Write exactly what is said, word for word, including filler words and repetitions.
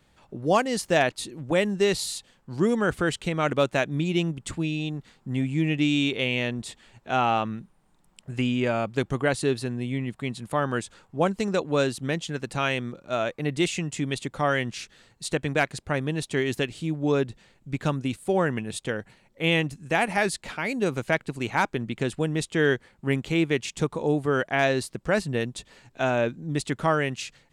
One is that when this rumor first came out about that meeting between New Unity and um, the uh, the Progressives and the Union of Greens and Farmers, one thing that was mentioned at the time, uh, in addition to Mister Karinch stepping back as Prime Minister, is that he would become the Foreign Minister. And that has kind of effectively happened, because when Mister Rinkevich took over as the president, uh, Mister Karinch